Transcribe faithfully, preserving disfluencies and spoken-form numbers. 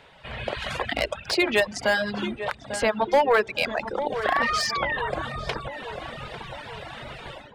I had two gens done. See, I'm a little worried the game might go a little fast.